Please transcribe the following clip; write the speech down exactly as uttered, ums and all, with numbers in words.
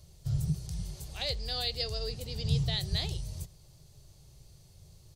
I had no idea what we could even eat that night.